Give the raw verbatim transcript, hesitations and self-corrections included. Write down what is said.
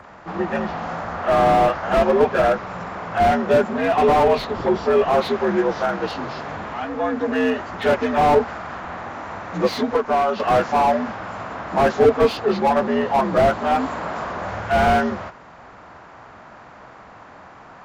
we can uh, have a look at, and that may allow us to fulfill our superhero fantasies. I'm going to be checking out the supercars I found. My focus is going to be on Batman, and